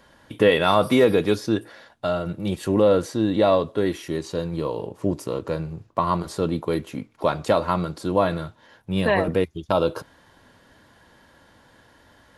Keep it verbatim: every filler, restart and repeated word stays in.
对，然后第二个就是，呃，你除了是要对学生有负责跟帮他们设立规矩、管教他们之外呢，你也会对。被学校的